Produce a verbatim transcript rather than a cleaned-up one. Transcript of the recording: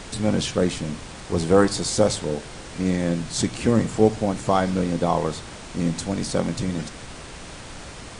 administration was very successful in securing four point five million dollars in twenty seventeen and